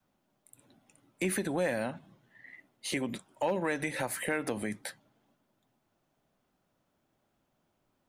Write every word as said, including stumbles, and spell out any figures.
If it were, he would already have heard of it.